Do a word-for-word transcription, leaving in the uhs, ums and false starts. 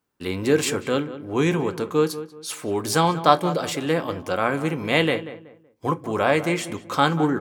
प्लेंजर shuttle वयर वतकच स्फोट जावन तातूंत आशिल्ले अंतराळवीर मेले म्हूण पुराय देश दुख्खान बुडलो.